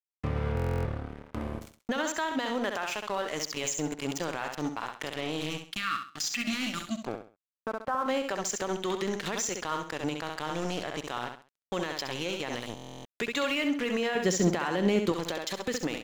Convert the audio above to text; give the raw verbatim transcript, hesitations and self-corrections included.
नमस्कार, मैं हूं नताशा कौल एसबीएस हिंदी टीम से और आज हम बात कर रहे हैं क्या ऑस्ट्रेलियाई लोगों को सप्ताह में कम से कम दो दिन घर से काम करने का कानूनी अधिकार होना चाहिए या नहीं। विक्टोरियन प्रीमियर जसिंटा आर्डर्न ने दो हज़ार छब्बीस में